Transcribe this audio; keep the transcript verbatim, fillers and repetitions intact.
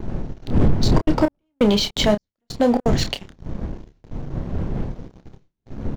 Сколько времени сейчас в Красногорске?